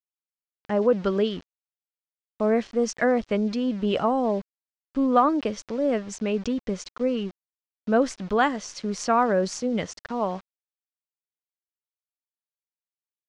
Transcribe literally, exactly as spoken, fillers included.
I would believe. For if this earth indeed be all, who longest lives may deepest grieve, most blest who sorrows soonest call.